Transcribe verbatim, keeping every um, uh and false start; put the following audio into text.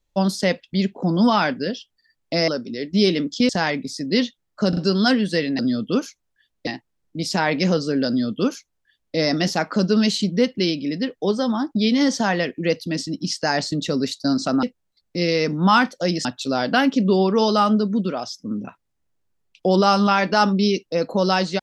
konsept, bir konu vardır. E, olabilir. Diyelim ki sergisidir. Kadınlar üzerine yanıyordur. Yani bir sergi hazırlanıyordur. E, mesela kadın ve şiddetle ilgilidir. O zaman yeni eserler üretmesini istersin çalıştığın sanat. E, Mart ayı sanatçılardan, ki doğru olan da budur aslında. Olanlardan bir e, kolaj